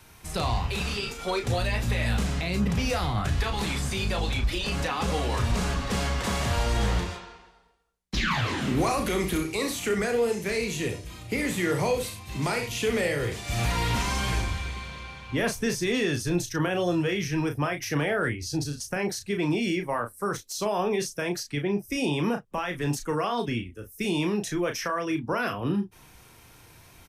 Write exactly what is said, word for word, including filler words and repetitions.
Saw eighty-eight point one F M and beyond. W C W P dot org. Welcome to Instrumental Invasion. Here's your host, Mike Shamari. Yes, this is Instrumental Invasion with Mike Shamari. Since it's Thanksgiving Eve, our first song is Thanksgiving Theme by Vince Guaraldi, the theme to a Charlie Brown